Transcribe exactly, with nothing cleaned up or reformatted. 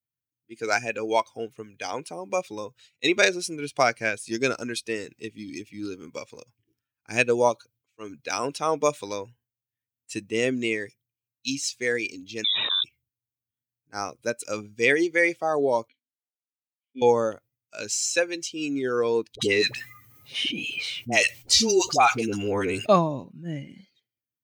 because I had to walk home from downtown Buffalo. Anybody that's listening to this podcast, you're gonna understand if you if you live in Buffalo. I had to walk from downtown Buffalo to damn near East Ferry in Genesee. Now, that's a very, very far walk for a seventeen-year-old kid Sheesh. at two o'clock in the morning. Oh, man.